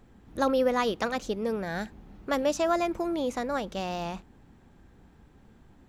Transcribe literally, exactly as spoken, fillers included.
เรามีเวลาอีกตั้งอาทิตย์หนึ่งนะมันไม่ใช่ว่าเล่นพรุ่งนี้ซะหน่อยแก